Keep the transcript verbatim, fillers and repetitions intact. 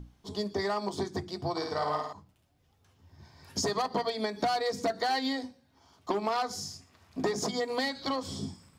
que integramos este equipo de trabajo. Se va a pavimentar esta calle con más de cien metros